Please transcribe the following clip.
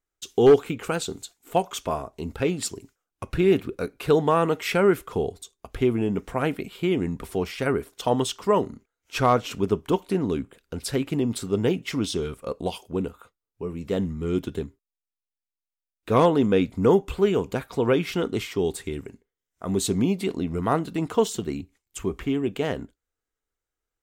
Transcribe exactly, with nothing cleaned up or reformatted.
Orchey Crescent, Fox Bar in Paisley, appeared at Kilmarnock Sheriff Court, appearing in a private hearing before Sheriff Thomas Crone, charged with abducting Luke and taking him to the nature reserve at Loch Winnoch, where he then murdered him. Garley made no plea or declaration at this short hearing, and was immediately remanded in custody to appear again.